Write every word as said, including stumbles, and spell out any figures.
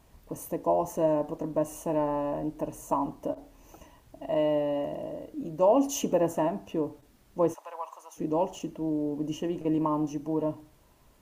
queste cose potrebbe essere interessante. Eh, i dolci, per esempio, vuoi sapere qualcosa sui dolci? Tu dicevi che li mangi pure.